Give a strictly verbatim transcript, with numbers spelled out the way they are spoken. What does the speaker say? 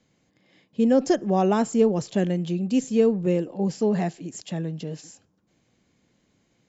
he noted while last year was challenging this year will also have its challenges